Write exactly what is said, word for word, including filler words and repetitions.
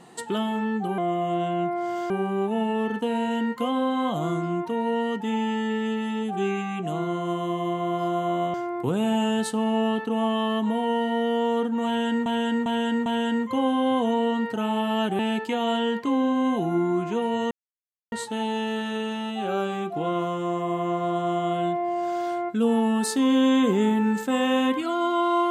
esplendor del canto divino, pues otro amor no en, en, en, encontraré que al tuyo sea igual. Los inferiores